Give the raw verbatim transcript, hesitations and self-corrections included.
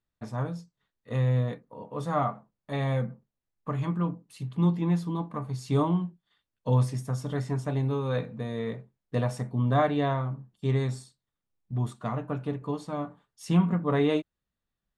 ¿sabes? Eh, o, o sea, eh, por ejemplo, si tú no tienes una profesión o si estás recién saliendo de, de, de la secundaria, quieres buscar cualquier cosa, siempre por ahí hay